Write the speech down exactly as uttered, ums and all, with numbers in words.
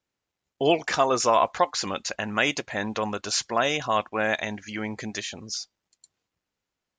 All colors are approximate and may depend on the display hardware and viewing conditions.